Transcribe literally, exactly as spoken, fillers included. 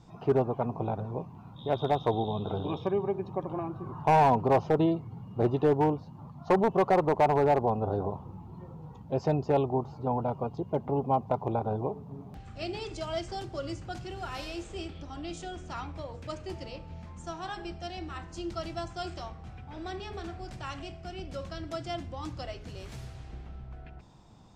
क्षीर दुकान खोला रहा या छड़ा सब बंद रहा। ग्रोसरी ऊपर किछ कटकणा अछि? हां ग्रोसरी वेजिटेबल्स सब प्रकार दुकान बाजार बंद रहिबो। एसेंशियल गुड्स जोगुडा अछि पेट्रोल पंपटा खोला रहिबो। एने जलेश्वर पुलिस पक्षरु आईआईसी धनेश्वर साउको उपस्थित रे शहर भितरे मार्चिंग करबा सहित अमानिया मानको टार्गेट करी दुकान बाजार बंद कराइथिले।